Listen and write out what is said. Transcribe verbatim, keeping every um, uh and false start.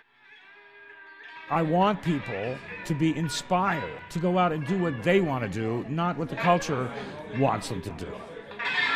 I want people to be inspired to go out and do what they want to do, not what the culture wants them to do.